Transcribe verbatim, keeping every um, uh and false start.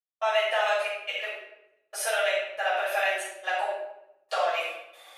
paventava che fossero le, la preferenza della Tony.